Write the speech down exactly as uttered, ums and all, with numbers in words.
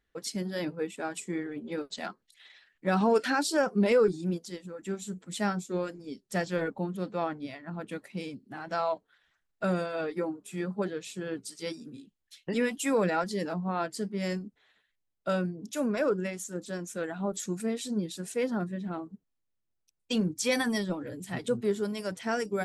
签证也会需要去 renew 这样。然后它是没有移民这说，就是不像说你在这儿工作多少年，然后就可以拿到呃永居或者是直接移民。因为据我了解的话，这边嗯就没有类似的政策，然后除非是你是非常非常顶尖的那种人才，就比如说那个 Telegram